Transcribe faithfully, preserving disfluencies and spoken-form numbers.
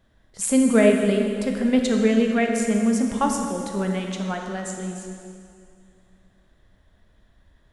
To sin gravely, to commit a really great sin, was impossible to a nature like Leslie's.